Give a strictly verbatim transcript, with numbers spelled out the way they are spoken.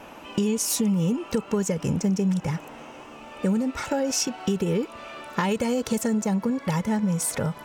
일 순위인 독보적인 존재입니다. 오는 팔월 십일일 아이다의 개선 장군 라다메스로